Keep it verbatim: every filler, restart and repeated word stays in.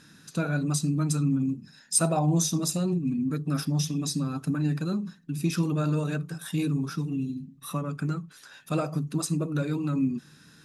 اشتغل مثلا، بنزل من سبعة ونص مثلا من بيتنا عشان اوصل مثلا على تمانية كده. في شغل بقى اللي هو غياب تأخير وشغل خرا كده. فلا كنت مثلا ببدأ يومنا